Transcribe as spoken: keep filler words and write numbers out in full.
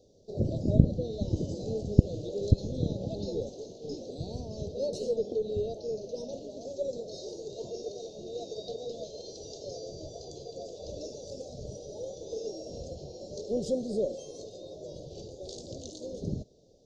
কোন শুনতেছ?